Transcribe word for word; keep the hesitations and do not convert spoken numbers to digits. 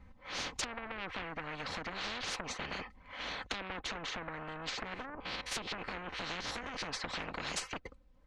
تمام وعده‌های خدا حرف میزنن، اما چون شما نمیشنوید فکر میکنید فقط خودتون سخنگو هستید.